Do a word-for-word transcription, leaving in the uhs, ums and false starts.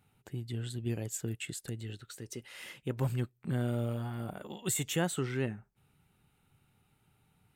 Ты идешь забирать свою чистую одежду. Кстати, я помню, э, сейчас уже